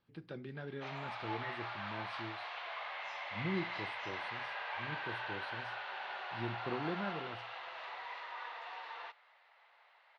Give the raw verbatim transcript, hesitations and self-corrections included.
También abrieron unas cadenas de gimnasios muy costosas, muy costosas, y el problema de las